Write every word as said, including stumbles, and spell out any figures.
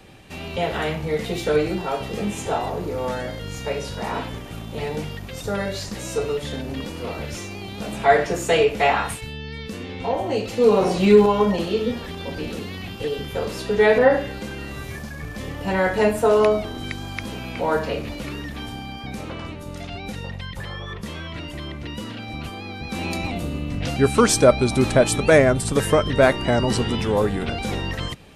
And I am here to show you how to install your spice rack and storage solution drawers. That's hard to say fast. Only tools you will need will be a Phillips screwdriver, a pen or a pencil, or tape. Your first step is to attach the bands to the front and back panels of the drawer unit.